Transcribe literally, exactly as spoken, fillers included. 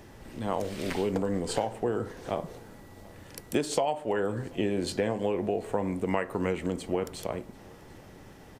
Now we'll go ahead and bring the software up. This software is downloadable from the Micromeasurements website.